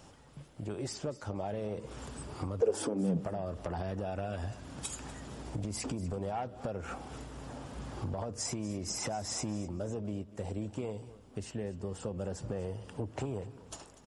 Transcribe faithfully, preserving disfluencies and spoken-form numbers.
जो इस वक्त हमारे मदरसों में पढ़ा और पढ़ाया जा रहा है, जिसकी बुनियाद पर बहुत सी सियासी मजहबी तहरीकें पिछले दो सौ बरस में उठी हैं,